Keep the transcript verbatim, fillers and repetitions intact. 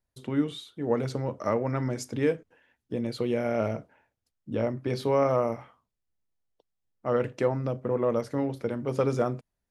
estudios, igual hacemos, hago una maestría y en eso ya, ya empiezo a, a ver qué onda, pero la verdad es que me gustaría empezar desde antes.